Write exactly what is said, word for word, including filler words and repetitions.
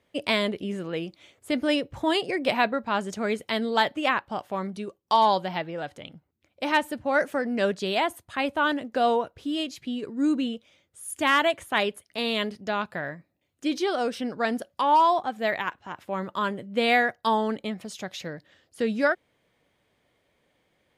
and easily. Simply point your GitHub repositories and let the app platform do all the heavy lifting. It has support for Node.js, Python, Go, P H P, Ruby, static sites, and Docker. DigitalOcean runs all of their app platform on their own infrastructure, so your